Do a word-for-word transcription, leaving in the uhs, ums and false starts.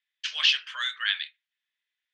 washer programming.